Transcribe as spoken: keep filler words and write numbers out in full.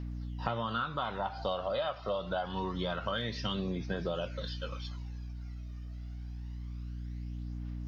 توانند بر رفتارهای افراد در مرورگرهایشان نیز نظارت داشته باشند.